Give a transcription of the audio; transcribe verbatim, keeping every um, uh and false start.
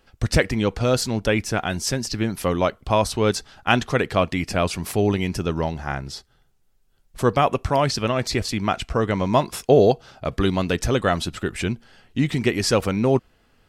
protecting your personal data and sensitive info like passwords and credit card details from falling into the wrong hands. For about the price of an I T F C Match program a month or a Blue Monday Telegram subscription, you can get yourself a Nord